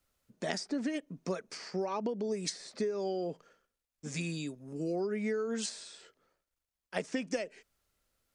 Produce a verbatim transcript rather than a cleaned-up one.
best of it, but probably still the Warriors. I think that